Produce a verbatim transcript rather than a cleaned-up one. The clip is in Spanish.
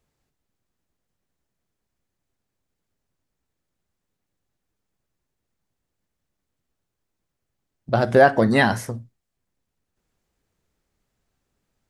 Vas a te dar coñazo.